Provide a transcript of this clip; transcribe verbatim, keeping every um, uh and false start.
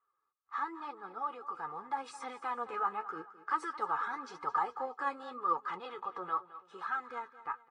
犯年の能力が問題視されたのではなく、和人が判事と外交官任務を兼ねることの批判であった。